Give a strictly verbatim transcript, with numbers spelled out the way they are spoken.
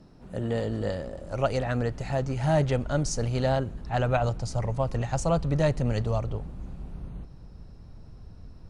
الرأي العام الاتحادي هاجم أمس الهلال على بعض التصرفات اللي حصلت بداية من إدواردو.